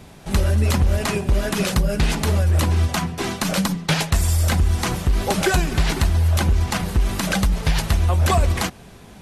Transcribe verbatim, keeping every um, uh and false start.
Money, money, money, money, money. Okay. I'm back.